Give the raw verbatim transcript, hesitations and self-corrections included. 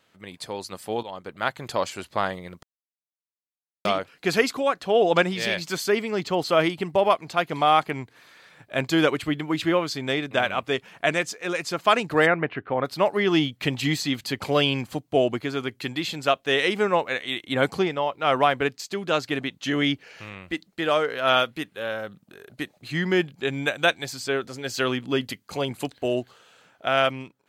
many tools in the forward line, but McIntosh was playing in the because so. he's quite tall. I mean, he's yeah. he's deceivingly tall, so he can bob up and take a mark and and do that, which we which we obviously needed that mm. up there. And it's it's a funny ground, Metricon. It's not really conducive to clean football because of the conditions up there. Even not you know clear night, no rain, but it still does get a bit dewy, mm. bit bit uh, bit uh, bit humid, and that necessarily doesn't necessarily lead to clean football. Um,